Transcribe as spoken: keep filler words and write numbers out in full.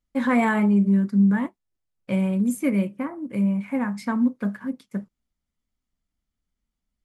hayal ediyordum ben. E, lisedeyken e, her akşam mutlaka kitap